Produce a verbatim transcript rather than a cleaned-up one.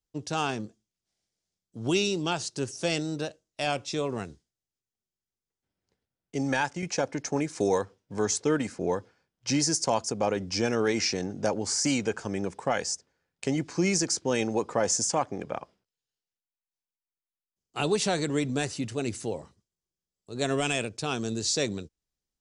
time. We must defend our children. In Matthew chapter twenty-four, verse thirty-four, Jesus talks about a generation that will see the coming of Christ. Can you please explain what Christ is talking about? I wish I could read Matthew twenty-four. We're going to run out of time in this segment.